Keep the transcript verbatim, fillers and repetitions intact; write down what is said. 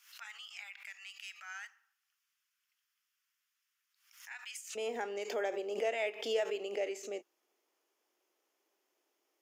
पानी ऐड करने के बाद अब इसमें हमने थोड़ा विनेगर ऐड किया। विनेगर इसमें